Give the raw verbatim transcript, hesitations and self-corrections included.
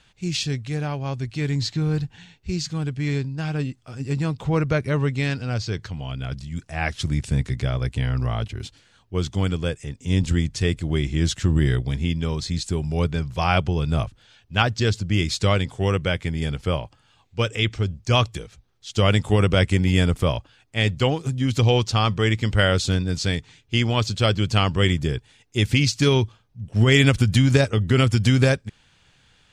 He should get out while the getting's good. He's going to be a, not a, a young quarterback ever again. And I said, come on now, do you actually think a guy like Aaron Rodgers was going to let an injury take away his career when he knows he's still more than viable enough, not just to be a starting quarterback in the N F L, but a productive starting quarterback in the N F L? And don't use the whole Tom Brady comparison and saying he wants to try to do what Tom Brady did. If he's still great enough to do that or good enough to do that,